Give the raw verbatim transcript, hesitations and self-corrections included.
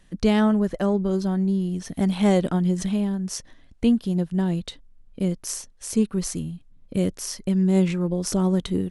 down with elbows on knees and head on his hands, thinking of night, its secrecy, its immeasurable solitude.